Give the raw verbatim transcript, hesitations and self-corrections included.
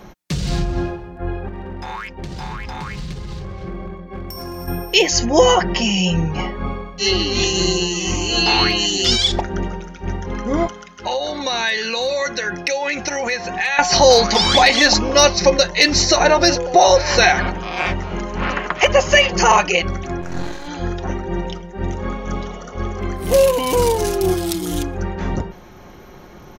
It's walking! Oh my lord, they're going through his asshole to bite his nuts from the inside of his ballsack! Hit the safe target!